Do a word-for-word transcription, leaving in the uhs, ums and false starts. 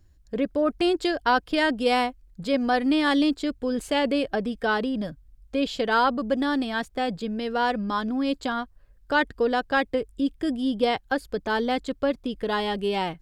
रिपोर्टें च आखेआ गेआ ऐ जे मरने आह्‌लें च पुलसै दे अधिकारी न ते शराब बनाने आस्तै जिम्मेवार माह्नुएं चा घट्ट कोला घट्ट इक गी गै अस्पतालै च भर्ती कराया गेआ ऐ।